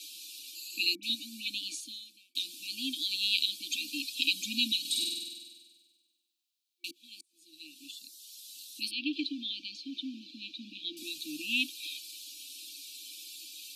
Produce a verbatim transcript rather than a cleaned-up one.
میلیگرم عنوان عیسی اولین آیه عهد جدید که انجیل متی ظاهر میشه. پس اگه کتاب مقدس هاتون میخواهیدتون به همراه دارید